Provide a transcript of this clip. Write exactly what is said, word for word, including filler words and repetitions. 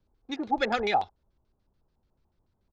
นี่คือพูดเป็นเท่านี้เหรอ?